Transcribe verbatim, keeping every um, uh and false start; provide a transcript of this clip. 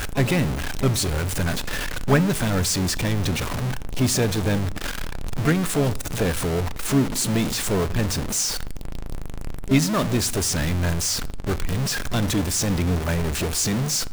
again observe that, when the Pharisees came to John, he said to them, Bring forth, therefore, fruits meet for repentance. Is not this the same as, Repent unto the sending away of your sins?